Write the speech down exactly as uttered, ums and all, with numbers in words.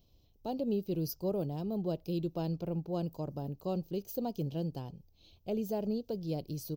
Pandemi virus corona membuat kehidupan perempuan korban konflik semakin rentan. Elizarni, pegiat isu